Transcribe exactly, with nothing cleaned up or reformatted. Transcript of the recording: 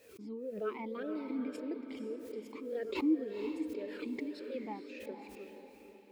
So war er langjähriges Mitglied des Kuratoriums der Friedrich-Ebert-Stiftung.